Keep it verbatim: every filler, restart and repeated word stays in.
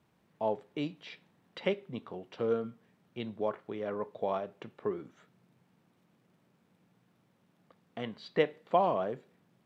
of each technical term in what we are required to prove. And step five